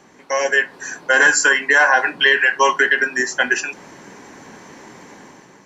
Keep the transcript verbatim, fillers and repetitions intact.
uh, that whereas uh, India haven't played red ball cricket in these conditions.